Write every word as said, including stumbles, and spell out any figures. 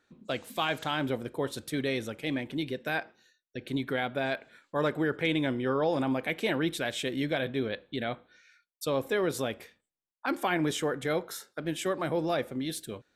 like five times over the course of two days. Like, hey man, can you get that? Like, can you grab that? Or like we were painting a mural and I'm like, I can't reach that shit. You got to do it, you know? So if there was like, I'm fine with short jokes. I've been short my whole life. I'm used to them.